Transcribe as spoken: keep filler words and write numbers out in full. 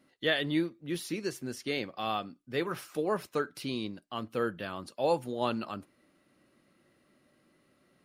Yeah, and you you see this in this game. Um, they were four of thirteen on third downs, all of one on